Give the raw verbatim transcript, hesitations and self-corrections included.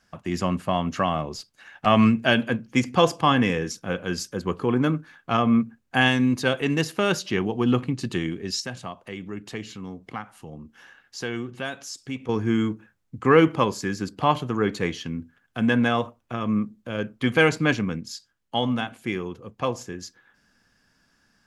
these on-farm trials. Um, and, and these Pulse Pioneers, uh, as, as we're calling them. Um, and uh, in this first year, what we're looking to do is set up a rotational platform. So that's people who grow pulses as part of the rotation, and then they'll um, uh, do various measurements on that field of pulses